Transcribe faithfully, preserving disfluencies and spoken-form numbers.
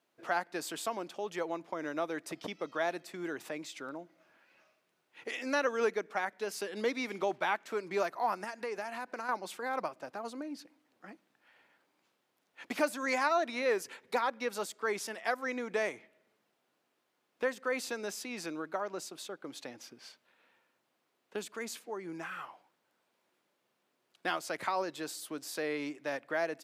practice, or someone told you at one point or another to keep a gratitude or thanks journal? Isn't that a really good practice? And maybe even go back to it and be like, oh, on that day that happened, I almost forgot about that. That was amazing, right? Because the reality is, God gives us grace in every new day. There's grace in this season, regardless of circumstances. There's grace for you now. Now, psychologists would say that gratitude